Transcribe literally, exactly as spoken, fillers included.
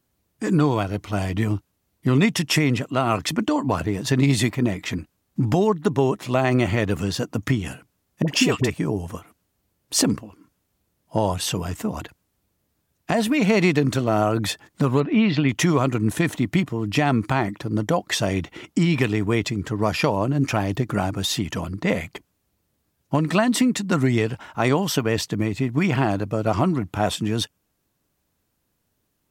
No, I replied. You'll, you'll need to change at Largs, but don't worry, it's an easy connection. Board the boat lying ahead of us at the pier, and she'll take you over. Simple. Or so I thought. As we headed into Largs, there were easily two hundred fifty people jam-packed on the dockside, eagerly waiting to rush on and try to grab a seat on deck. On glancing to the rear, I also estimated we had about a hundred passengers